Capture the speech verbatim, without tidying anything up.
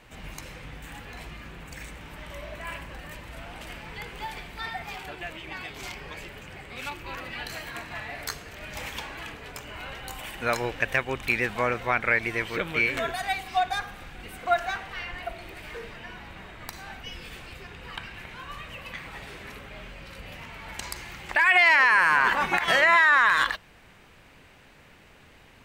जाऊ कथा पोटी रे बॉल पान राहिली ते पोटी टाळ्या